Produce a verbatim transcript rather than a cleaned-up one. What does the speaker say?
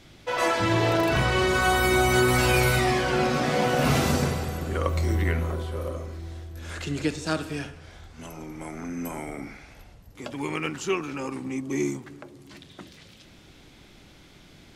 Can you get us out of here? No, no, no. Get the women and children out if need be.